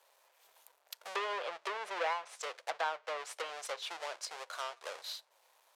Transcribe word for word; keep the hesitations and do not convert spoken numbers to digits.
being enthusiastic about those things that you want to accomplish.